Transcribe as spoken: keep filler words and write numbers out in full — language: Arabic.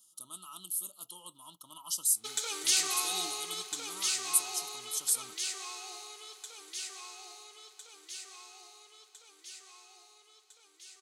كمان عامل فرقه تقعد معاهم كمان عشر سنين. انت متخيل اللعيبه دي كلها عندهم سبعتاشر تمنتاشر سنه.